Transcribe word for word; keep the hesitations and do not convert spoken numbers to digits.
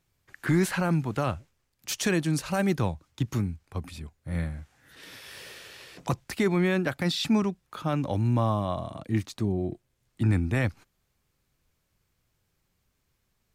그 사람보다 추천해준 사람이 더 기쁜 법이죠. 예. 어떻게 보면 약간 시무룩한 엄마일지도 있는데